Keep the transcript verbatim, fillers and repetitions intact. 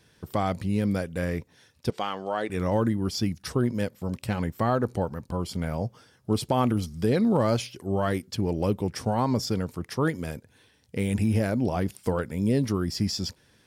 five p.m. that day to find Wright had already received treatment from county fire department personnel. Responders then rushed Wright to a local trauma center for treatment, and he had life-threatening injuries. He says